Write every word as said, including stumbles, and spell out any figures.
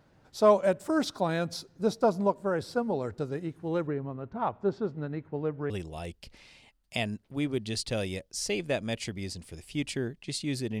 So at first glance, this doesn't look very similar to the equilibrium on the top. This isn't an equilibrium. Like, and we would just tell you, save that metribuzin for the future. Just use it in